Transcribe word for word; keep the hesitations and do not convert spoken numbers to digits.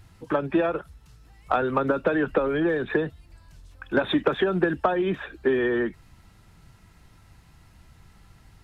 plantear al mandatario estadounidense la situación del país, eh,